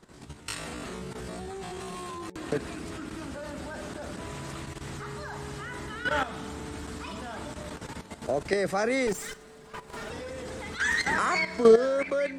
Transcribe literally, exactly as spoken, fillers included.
Oke, Faris. Apa ben?